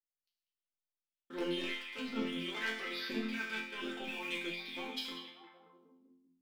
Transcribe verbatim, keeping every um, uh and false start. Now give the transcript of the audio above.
Proyectos de ayuda al Centro de Telecomunicacions.